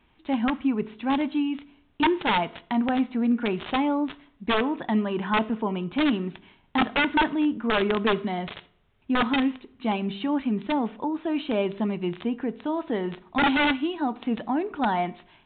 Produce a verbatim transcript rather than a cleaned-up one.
to help you with strategies, insights, and ways to increase sales, build and lead high-performing teams, and ultimately grow your business. Your host, James Short himself, also shares some of his secret sources on how he helps his own clients